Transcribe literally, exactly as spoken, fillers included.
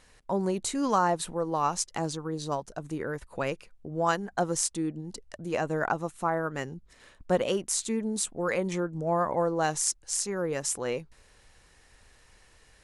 Only two lives were lost as a result of the earthquake, one of a student, the other of a fireman, but eight students were injured more or less seriously.